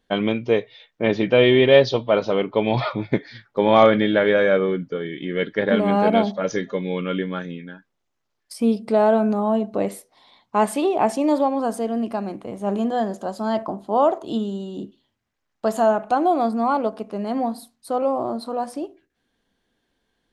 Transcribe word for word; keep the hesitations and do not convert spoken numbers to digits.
Realmente necesita vivir eso para saber cómo, cómo va a venir la vida de adulto y, y ver que realmente no es Claro, fácil como uno lo imagina. sí, claro, no, y pues así, así nos vamos a hacer únicamente, saliendo de nuestra zona de confort y pues adaptándonos, ¿no? A lo que tenemos, solo, solo así.